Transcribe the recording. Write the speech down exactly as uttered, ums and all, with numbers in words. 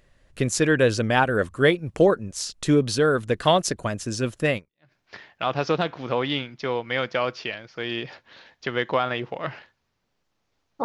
considered as a matter of great importance to observe the consequences of things. 然后他说他骨头硬就没有交钱，所以就被关了一会儿。